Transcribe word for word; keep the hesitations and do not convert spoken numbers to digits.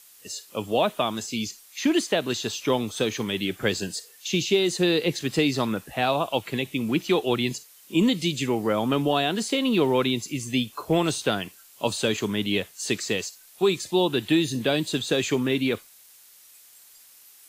of why pharmacies should establish a strong social media presence. She shares her expertise on the power of connecting with your audience in the digital realm and why understanding your audience is the cornerstone of social media success. We explore the do's and don'ts of social media